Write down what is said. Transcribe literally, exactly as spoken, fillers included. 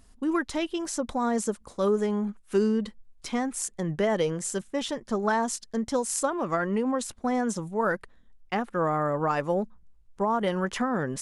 We were taking supplies of clothing, food, tents, and bedding sufficient to last until some of our numerous plans of work, after our arrival, brought in returns.